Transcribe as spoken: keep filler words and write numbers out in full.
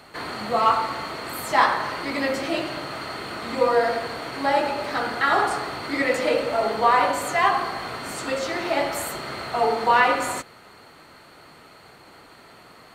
Walk, step. You're going to take your leg, come out. You're going to take a wide step, switch your hips, a wide step.